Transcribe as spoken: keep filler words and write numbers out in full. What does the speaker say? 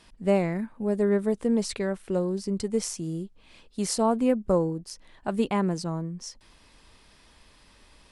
There, where the river Themiscira flows into the sea, he saw the abodes of the Amazons.